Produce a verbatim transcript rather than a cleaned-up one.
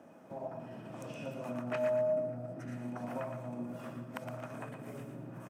أشهد أن لا إله إلا الله وحده لا شريك له